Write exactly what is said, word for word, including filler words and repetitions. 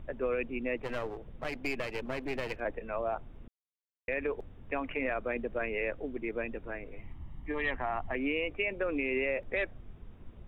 authority နဲ့ကျွန်တော်ကိုမိုက်ပေးလိုက်တယ်မိုက်ပေးလိုက်တဲ့ခါကျွန်တော်ကအဲလိုကြောင်းချင်းရပိုင်းတစ်ပိုင်းရဲ့ဥပဒေပိုင်းတစ်ပိုင်းရဲ့ပြောရခါအရင်ကျင့်သုံးနေတဲ့